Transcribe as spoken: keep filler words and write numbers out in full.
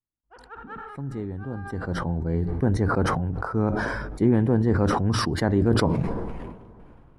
风节缘断介壳虫为断介壳虫科节缘断介壳虫属下的一个种。